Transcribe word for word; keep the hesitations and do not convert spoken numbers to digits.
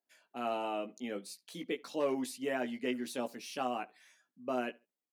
Um, you know, keep it close. Yeah, you gave yourself a shot, but